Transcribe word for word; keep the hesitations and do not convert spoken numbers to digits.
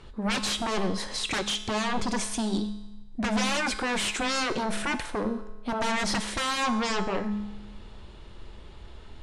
Rich meadows stretch down to the sea. The vines grow strong and fruitful, and there is a fair river.